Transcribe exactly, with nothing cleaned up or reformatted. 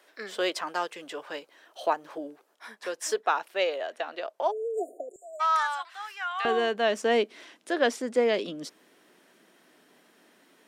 嗯、所以肠道菌就会欢呼，就吃buffet了，这样就哦，各种都有。对对对，所以这个是这个饮食。